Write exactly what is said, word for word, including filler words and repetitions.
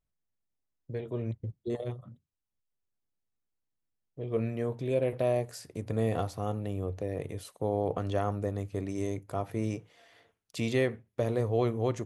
बिल्कुल न्यूक्लियर बिल्कुल nuclear attacks इतने आसान नहीं होते। इसको अंजाम देने के लिए काफ़ी चीज़ें पहले हो हो